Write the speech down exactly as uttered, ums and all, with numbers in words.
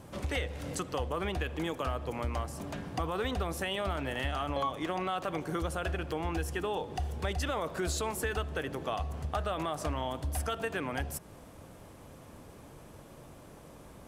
でちょっとバドミントンやってみようかなと思います。まあ、バドミントン専用なんでね、あのいろんな多分工夫がされてると思うんですけど、まあ、一番はクッション性だったりとか、あとはまあその使っててのね